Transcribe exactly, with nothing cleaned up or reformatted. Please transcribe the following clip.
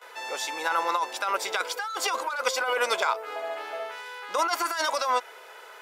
よし、皆の者、北の地じゃ北の地をくまなく調べるのじゃ。どんな些細なことも